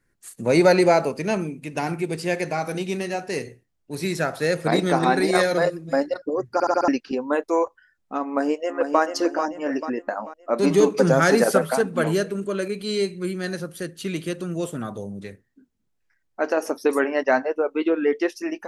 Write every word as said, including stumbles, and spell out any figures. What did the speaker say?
वही वाली बात होती ना कि दान की बचिया के दांत नहीं गिने जाते। उसी हिसाब से फ्री भाई में मिल रही कहानियां है और मैं मैंने बहुत कहानी लिखी है। मैं तो अ, महीने में पाँच छह कहानियां लिख लेता हूँ। तो अभी जो तो पचास से तुम्हारी ज्यादा सबसे कहानियां हो बढ़िया गई। तुमको लगे कि एक भाई मैंने सबसे अच्छी लिखी है, तुम वो सुना दो मुझे। अच्छा, सबसे बढ़िया जाने तो अभी जो लेटेस्ट लिखा